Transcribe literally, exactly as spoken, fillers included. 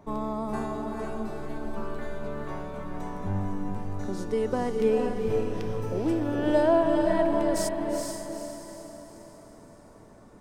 'Cause day by day we learn that we're